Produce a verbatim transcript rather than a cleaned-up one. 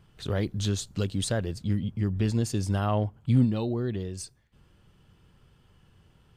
right? Just like you said, it's your your business is now, you know where it is.